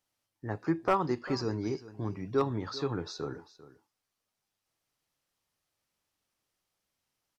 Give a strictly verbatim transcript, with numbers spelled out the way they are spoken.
La plupart des prisonniers ont dû dormir sur le sol.